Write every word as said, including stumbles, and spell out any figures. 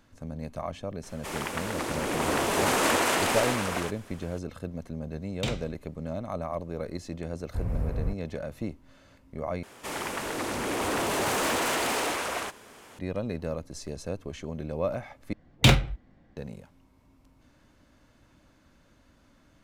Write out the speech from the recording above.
ثمانية عشر لسنة ألفين وثلاثة بتعيين مدير في جهاز الخدمة المدنية، وذلك بناء على عرض رئيس جهاز الخدمة المدنية جاء فيه يعين مديرا لإدارة السياسات وشؤون اللوائح في المدنية.